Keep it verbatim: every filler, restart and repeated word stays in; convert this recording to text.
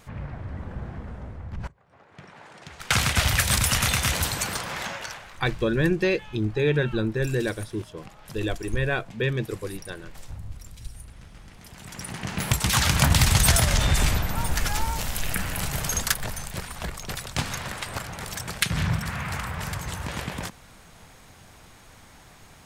Actualmente integra el plantel de la Casuso, de la Primera B Metropolitana.